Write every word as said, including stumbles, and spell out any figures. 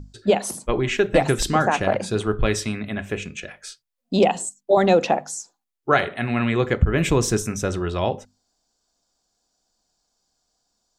Yes. But we should think yes, of smart exactly. checks as replacing inefficient checks. Yes, or no checks. Right. And when we look at provincial assistance as a result,